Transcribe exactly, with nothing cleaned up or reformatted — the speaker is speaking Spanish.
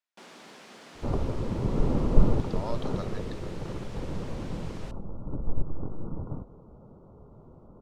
No, totalmente.